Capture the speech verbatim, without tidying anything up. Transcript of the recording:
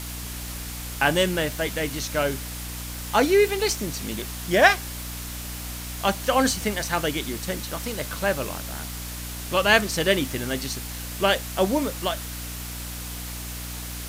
And then they, they, they just go, are you even listening to me? Go, yeah? I honestly think that's how they get your attention. I think they're clever like that. Like, they haven't said anything and they just... Like, a woman... Like,